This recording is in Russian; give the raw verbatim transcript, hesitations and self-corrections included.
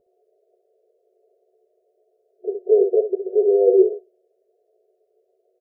Что я тебе говорил?